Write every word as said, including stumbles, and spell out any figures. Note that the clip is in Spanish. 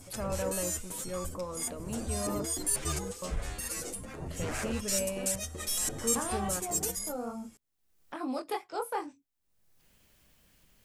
Ahora una infusión con tomillo, jengibre, cúrcuma. Ah, muchas cosas.